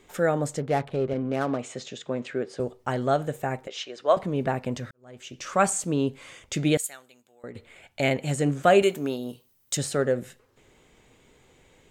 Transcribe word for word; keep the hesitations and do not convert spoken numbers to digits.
for almost a decade, and now my sister's going through it. So I love the fact that she has welcomed me back into her life. She trusts me to be a sounding board and has invited me to sort of